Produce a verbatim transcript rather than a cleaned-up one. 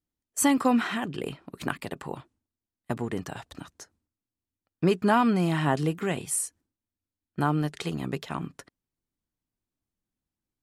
Sen kom Hadley och knackade på. Jag borde inte ha öppnat. Mitt namn är Hadley Grace. Namnet klingar bekant.